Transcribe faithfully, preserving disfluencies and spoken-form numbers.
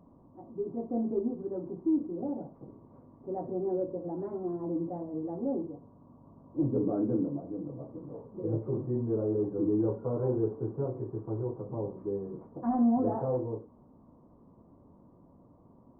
Dice sempre iso, pero que sí, que era. Que la premia de Terlamana all'entrata della chiesa. Insomma, insomma, insomma, insomma. E a sortire della chiesa, gli apparelli speciali che si faceva capire de, ah, no, de calvo.